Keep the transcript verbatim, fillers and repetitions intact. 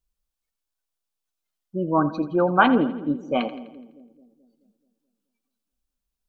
He wanted your money, he said.